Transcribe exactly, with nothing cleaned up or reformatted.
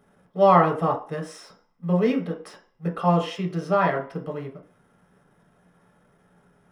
Laura thought this, believed it, because she desired to believe it.